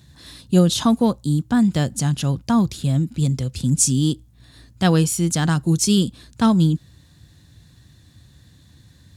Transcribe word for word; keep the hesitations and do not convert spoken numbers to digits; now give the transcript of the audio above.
有超过一半的加州稻田变得贫瘠。戴维斯加大估计，稻米